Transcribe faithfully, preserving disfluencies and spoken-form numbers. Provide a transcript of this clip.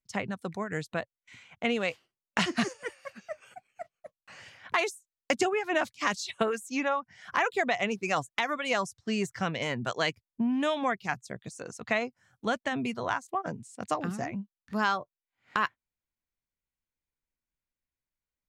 tighten up the borders. But anyway, I just, don't we have enough cat shows? You know, I don't care about anything else. Everybody else, please come in. But like, no more cat circuses, okay? Let them be the last ones. That's all I'm oh, saying. Well,